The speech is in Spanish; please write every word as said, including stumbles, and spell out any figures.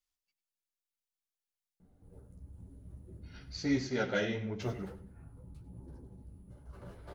Sí, sí, acá hay muchos. lu-